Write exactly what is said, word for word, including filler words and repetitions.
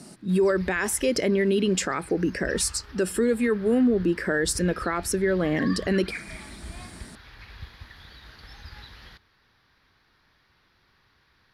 Your basket and your kneading trough will be cursed. The fruit of your womb will be cursed, and the crops of your land, and the...